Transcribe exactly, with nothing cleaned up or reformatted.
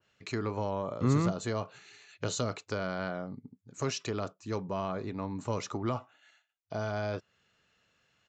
kul att vara mm. så, så, här, så jag, jag sökte eh, först till att jobba inom förskola. Eh,